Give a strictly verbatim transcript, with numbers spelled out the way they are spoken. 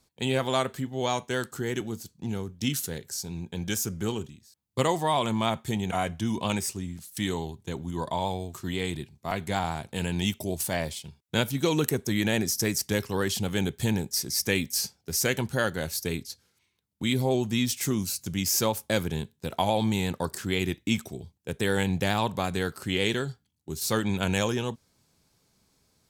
And you have a lot of people out there created with, you know, defects and, and disabilities. But overall, in my opinion, I do honestly feel that we were all created by God in an equal fashion. Now, if you go look at the United States Declaration of Independence, it states, the second paragraph states, "We hold these truths to be self-evident that all men are created equal, that they are endowed by their Creator with certain unalienable